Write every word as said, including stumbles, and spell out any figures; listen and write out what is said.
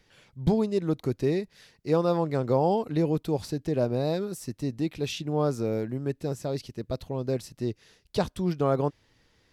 Bourriné de l'autre côté. Et en avant Guingamp, les retours c'était la même. C'était dès que la chinoise lui mettait un service qui n'était pas trop loin d'elle, c'était cartouche dans la grande.